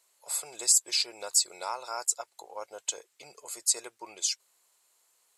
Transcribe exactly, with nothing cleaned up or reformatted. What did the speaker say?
Offen lesbische Nationalratsabgeordnete inoffizielle Bundessprache.